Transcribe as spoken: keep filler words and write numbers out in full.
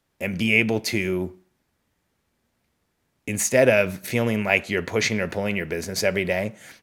and be able to, instead of feeling like you're pushing or pulling your business every day,